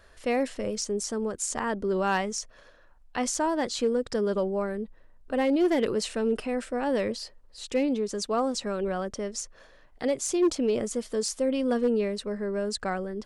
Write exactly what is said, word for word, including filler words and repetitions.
fair face and somewhat sad blue eyes. I saw that she looked a little worn, but I knew that it was from care for others, strangers as well as her own relatives, and it seemed to me as if those thirty loving years were her rose garland.